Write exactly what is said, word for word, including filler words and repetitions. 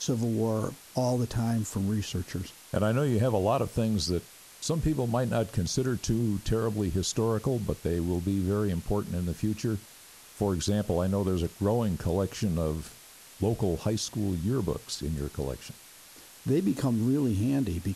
Civil War all the time from researchers. And I know you have a lot of things that some people might not consider too terribly historical, but they will be very important in the future. For example, I know there's a growing collection of local high school yearbooks in your collection. They become really handy